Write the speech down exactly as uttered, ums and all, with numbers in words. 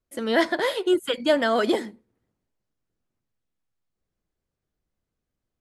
Se me va a incendiar una olla.